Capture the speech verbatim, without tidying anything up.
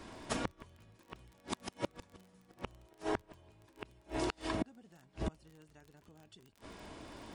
Dobar dan, pozdravlja vas Dragana Kovačević.